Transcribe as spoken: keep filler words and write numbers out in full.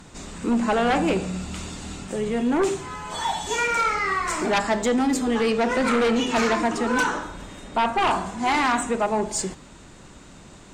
ভালো লাগে, তো ওই জন্য রাখার জন্য আমি শনি রবিবারটা জুড়ে নিই খালি রাখার জন্য। পাপা হ্যাঁ আসবে, পাপা উঠছে।